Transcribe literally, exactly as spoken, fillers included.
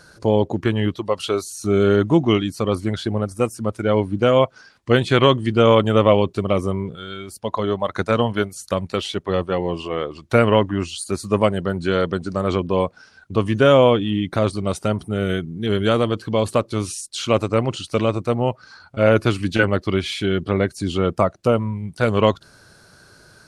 po kupieniu YouTube'a przez Google i coraz większej monetyzacji materiałów wideo, pojęcie rok wideo nie dawało tym razem spokoju marketerom, więc tam też się pojawiało, że, że ten rok już zdecydowanie będzie, będzie należał do, do wideo i każdy następny, nie wiem, ja nawet chyba ostatnio z trzy lata temu czy cztery lata temu e, też widziałem na którejś prelekcji, że tak, ten, ten rok